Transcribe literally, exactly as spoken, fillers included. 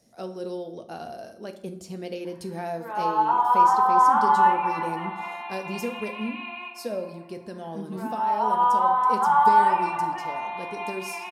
a little uh, like intimidated to have a face-to-face digital reading. Uh, these are written, so you get them all mm-hmm. in a file, and it's all it's very detailed. Like it, there's